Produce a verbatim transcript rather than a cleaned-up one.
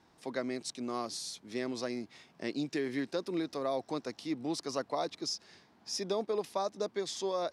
Afogamentos que nós viemos a intervir tanto no litoral quanto aqui, buscas aquáticas, se dão pelo fato da pessoa